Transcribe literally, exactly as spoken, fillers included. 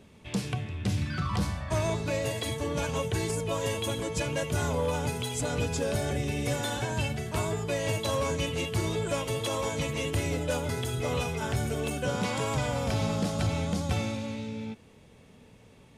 Obe itulah office boy yang penuh canda tawa, selalu ceria. Obe tolongin itu dong, tolongin ini dong, tolong anu dong.